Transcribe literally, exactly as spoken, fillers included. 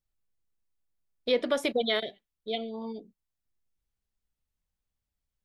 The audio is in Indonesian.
Ya itu pasti banyak yang